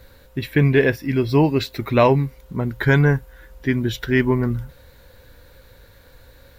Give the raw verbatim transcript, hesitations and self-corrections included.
Ich finde es illusorisch zu glauben, man könne den Bestrebungen